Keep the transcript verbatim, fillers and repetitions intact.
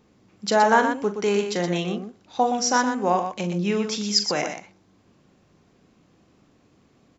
Jalan Puteh Jerneh, Hong San Walk and Yew Tee Square.